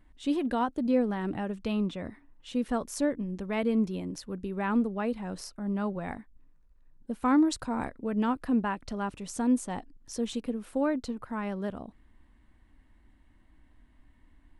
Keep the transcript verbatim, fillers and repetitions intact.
She had got the deer lamb out of danger. She felt certain the Red Indians would be round the White House or nowhere. The farmer's cart would not come back till after sunset, so she could afford to cry a little.